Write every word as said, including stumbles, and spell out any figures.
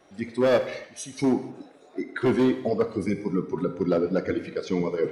Dis que toi, s'il faut crever, on va crever pour, le, pour, la, pour la, la qualification.